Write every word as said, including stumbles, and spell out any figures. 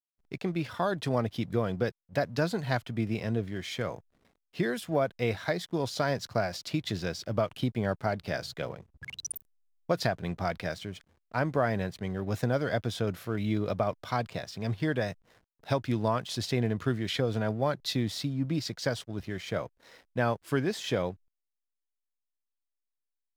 It can be hard to want to keep going, but that doesn't have to be the end of your show. Here's what a high school science class teaches us about keeping our podcasts going. What's happening, podcasters? I'm Brian Ensminger with another episode for you about podcasting. I'm here to help you launch, sustain, and improve your shows, and I want to see you be successful with your show. Now, for this show,